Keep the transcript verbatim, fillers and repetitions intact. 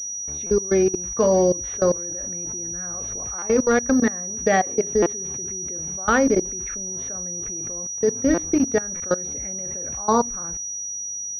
jewelry, gold, silver that may be in the house. Well, I recommend that if this is to be divided between so many people, that this be done first, and if at all possible,